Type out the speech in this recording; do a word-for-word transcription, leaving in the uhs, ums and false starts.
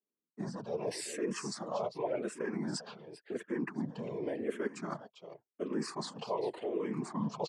is an essential part. My understanding is with M, we do manufacture, at least phosphatidylcholine from